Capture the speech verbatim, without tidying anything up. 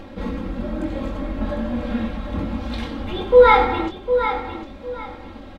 People have been, people have been